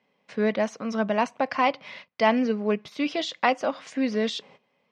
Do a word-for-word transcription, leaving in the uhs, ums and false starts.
Für dass unsere Belastbarkeit dann sowohl psychisch als auch physisch